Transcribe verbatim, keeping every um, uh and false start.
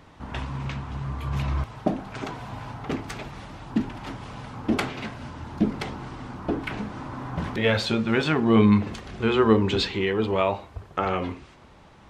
Yeah, so there is a room, there's a room just here as well. Um,